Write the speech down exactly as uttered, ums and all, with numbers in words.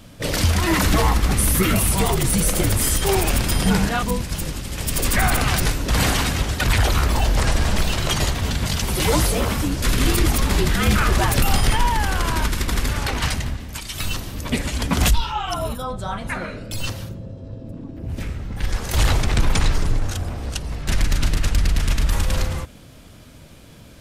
Strong resistance. Double kill. Safety is behind the battle. Reloads on its way.